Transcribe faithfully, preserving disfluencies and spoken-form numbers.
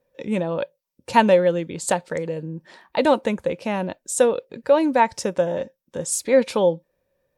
you know, can they really be separated? And I don't think they can. So going back to the the spiritual